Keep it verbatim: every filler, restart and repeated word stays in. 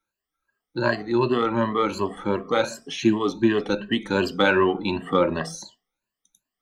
Like the other members of her class, she was built at Vickers Barrow in Furness.